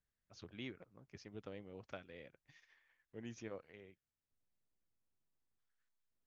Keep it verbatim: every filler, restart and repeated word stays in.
a sus libros, ¿no? Que siempre también me gusta leer. Buenísimo. Eh,